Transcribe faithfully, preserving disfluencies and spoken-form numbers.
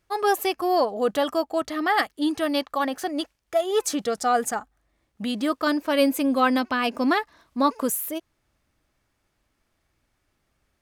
म बसेको होटलको कोठामा इन्टरनेट कनेक्सन निकै छिटो चल्छ। भिडियो कन्फरेन्सिङ गर्न पाएकोमा म खुसी।